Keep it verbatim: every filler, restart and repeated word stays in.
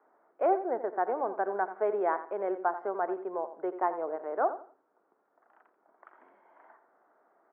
¿Es necesario montar una feria en el paseo marítimo de Caño Guerrero?